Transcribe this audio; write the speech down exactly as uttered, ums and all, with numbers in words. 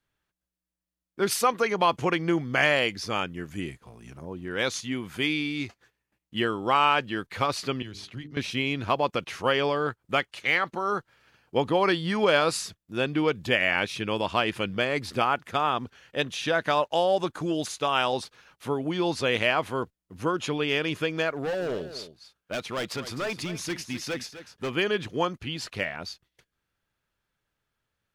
There's something about putting new mags on your vehicle, you know, your S U V, your rod, your custom, your street machine. How about the trailer, the camper? Well, go to U S, then do a dash, you know, the hyphen mags dot com, and check out all the cool styles for wheels they have for virtually anything that rolls. That's right. Since nineteen sixty-six, the vintage one-piece cast